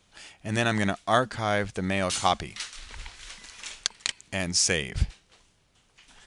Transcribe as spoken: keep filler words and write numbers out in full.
And then I'm going to archive the mail copy and save.